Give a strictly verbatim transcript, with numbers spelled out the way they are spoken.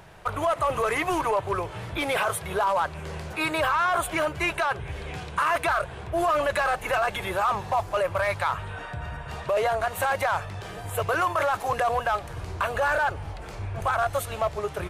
dua tahun dua ribu dua puluh ini harus dilawan. Ini harus dihentikan agar uang negara tidak lagi dirampok oleh mereka. Bayangkan saja, sebelum berlaku undang-undang, anggaran empat ratus lima puluh triliun